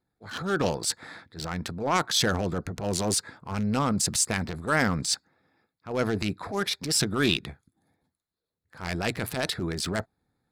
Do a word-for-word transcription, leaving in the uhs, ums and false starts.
hurdles designed to block shareholder proposals on non-substantive grounds. However, the court disagreed. Kai Likafet, who is rep